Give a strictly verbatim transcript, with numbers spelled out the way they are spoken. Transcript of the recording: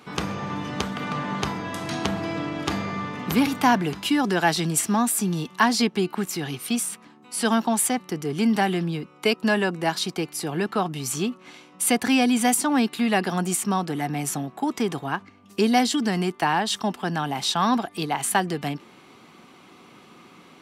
Véritable cure de rajeunissement signée A G P Couture et Fils sur un concept de Linda Lemieux, technologue d'architecture Le Corbusier, cette réalisation inclut l'agrandissement de la maison côté droit et l'ajout d'un étage comprenant la chambre et la salle de bain.